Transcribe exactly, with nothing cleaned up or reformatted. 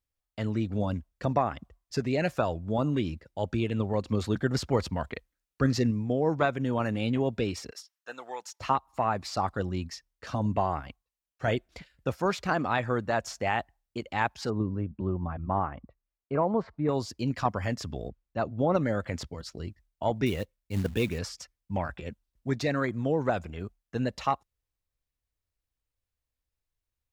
and League One combined. So the N F L, one league, albeit in the world's most lucrative sports market, brings in more revenue on an annual basis than the world's top five soccer leagues combined, right? The first time I heard that stat, it absolutely blew my mind. It almost feels incomprehensible that one American sports league, albeit in the biggest market, would generate more revenue than the top